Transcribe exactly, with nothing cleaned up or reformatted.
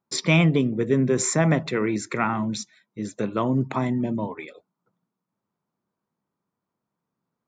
Standing within the cemetery's grounds is the Lone Pine Memorial.